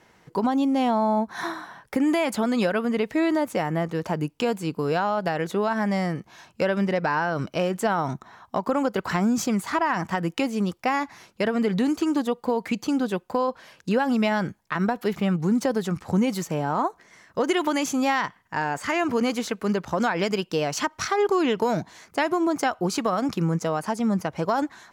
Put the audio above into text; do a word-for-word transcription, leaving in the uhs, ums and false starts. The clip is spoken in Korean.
듣고만 있네요. 근데 저는 여러분들이 표현하지 않아도 다 느껴지고요. 나를 좋아하는 여러분들의 마음, 애정, 어, 그런 것들, 관심, 사랑 다 느껴지니까 여러분들 눈팅도 좋고 귀팅도 좋고 이왕이면 안 바쁘시면 문자도 좀 보내주세요. 어디로 보내시냐? 아, 사연 보내주실 분들 번호 알려드릴게요. 샵 팔구일공, 짧은 문자 오십 원, 긴 문자와 사진 문자 백 원,